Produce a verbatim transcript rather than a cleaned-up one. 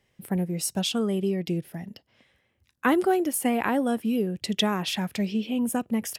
in front of your special lady or dude friend. I'm going to say I love you to Josh after he hangs up next